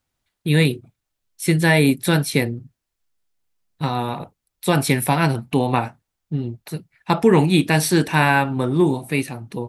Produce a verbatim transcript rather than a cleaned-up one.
因为现在赚钱啊、赚钱方案很多嘛，嗯，这它不容易，但是它门路非常多。